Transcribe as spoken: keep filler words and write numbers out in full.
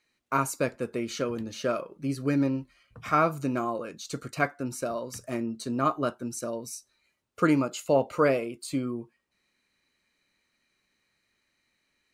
aspect that they show in the show. These women have the knowledge to protect themselves and to not let themselves pretty much fall prey to